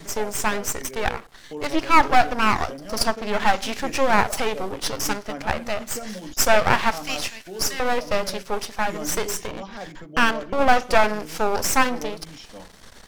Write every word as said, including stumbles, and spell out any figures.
all the sine sixty are. If you can't work them out at the top of your head, you could draw out a table which looks something like this. So I have theta equals zero, thirty, forty-five and sixty, and all I've done for sine theta